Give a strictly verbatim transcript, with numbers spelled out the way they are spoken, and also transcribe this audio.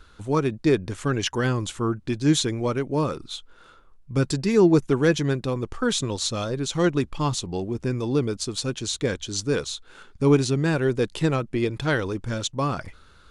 of what it did to furnish grounds for deducing what it was. But to deal with the regiment on the personal side is hardly possible within the limits of such a sketch as this, though it is a matter that cannot be entirely passed by.